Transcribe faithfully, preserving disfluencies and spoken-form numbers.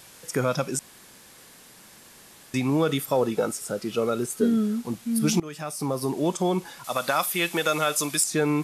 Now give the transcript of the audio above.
jetzt gehört habe, ist sie nur die Frau die ganze Zeit, die Journalistin. Mhm. Und zwischendurch hast du mal so einen O-Ton, aber da fehlt mir dann halt so ein bisschen